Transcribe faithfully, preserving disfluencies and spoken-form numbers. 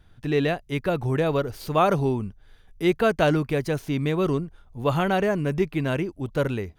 लेल्या एका घोड्यावर स्वार होऊन एका तालुक्याच्या सीमेवरून वहाणाऱ्या नदीकिनारी उतरले.